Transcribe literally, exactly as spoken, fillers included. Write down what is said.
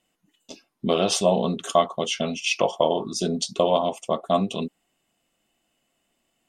Breslau und Krakau-Częstochow sind dauerhaft vakant und